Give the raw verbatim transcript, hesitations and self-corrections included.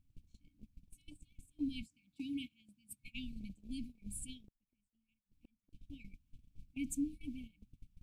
So it's not so much that Jonah has this power to deliver himself because he had a repentant heart, but it's more that